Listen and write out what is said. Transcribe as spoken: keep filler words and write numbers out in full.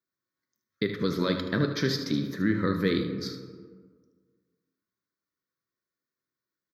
It was like electricity through her veins.